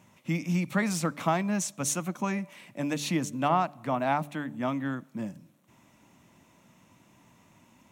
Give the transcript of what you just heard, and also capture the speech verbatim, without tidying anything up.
He, he praises her kindness specifically, and that she has not gone after younger men.